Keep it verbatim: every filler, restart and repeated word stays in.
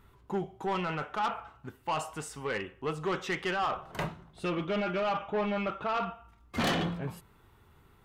cook corn on the cob the fastest way. Let's go check it out. So we're gonna grab corn on the cob and